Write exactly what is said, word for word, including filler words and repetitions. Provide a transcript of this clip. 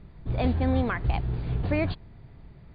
in Findlay Market. For your